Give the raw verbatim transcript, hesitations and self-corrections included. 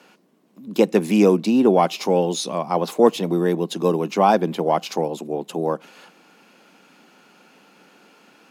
get the V O D to watch Trolls. Uh, I was fortunate we were able to go to a drive-in to watch Trolls World Tour.